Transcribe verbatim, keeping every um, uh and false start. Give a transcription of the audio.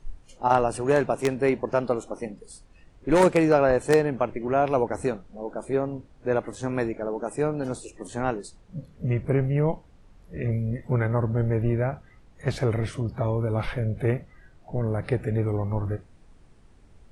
a la seguridad del paciente y, por tanto, a los pacientes. Y luego he querido agradecer en particular la vocación, la vocación de la profesión médica, la vocación de nuestros profesionales. Mi premio, en una enorme medida, es el resultado de la gente con la que he tenido el honor de